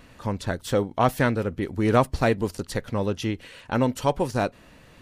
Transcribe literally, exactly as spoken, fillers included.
contact. So I found it a bit weird. I've played with the technology, and on top of that,